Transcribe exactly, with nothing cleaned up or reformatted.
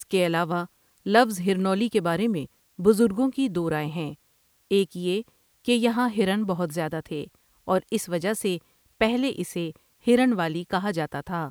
اس کے علاوہ لفظ ہرنولی کے بارے میں بزرگوں کی دو رائے ہیں ایک یہ کہ یہاں ہرن بہت زیادہ تھے اور اس وجہ سے پہلے اسے ہرن والی کہا جاتا تھا ۔